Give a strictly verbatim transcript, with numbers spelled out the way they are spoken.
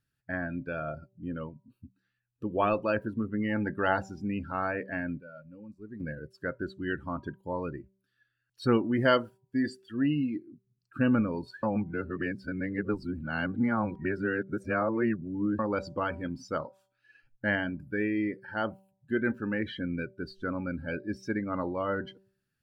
and uh, you know, the wildlife is moving in, the grass is knee high, and uh, no one's living there. It's got this weird haunted quality. So we have these three criminals more or less by himself, and they have good information that this gentleman has, is sitting on a large